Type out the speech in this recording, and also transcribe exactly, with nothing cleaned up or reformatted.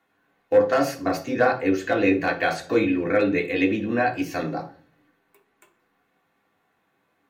Hortaz, Bastida euskal eta gaskoi lurralde elebiduna izan da.